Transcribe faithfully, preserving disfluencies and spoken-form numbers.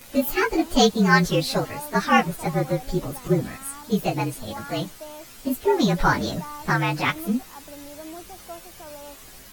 This habit of taking onto your shoulders the harvest of other people's bloomers, he said meditatively, is coming upon you, Comrade Jackson.